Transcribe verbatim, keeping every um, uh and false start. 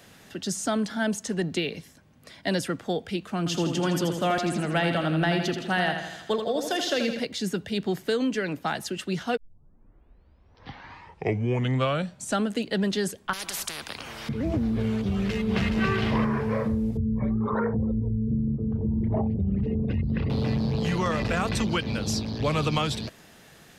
which is sometimes to the death. In his report, Pete Cronshaw joins authorities in a raid on a major player. We'll also show you pictures of people filmed during fights, which we hope... A warning, though. Some of the images are disturbing. You are about to witness one of the most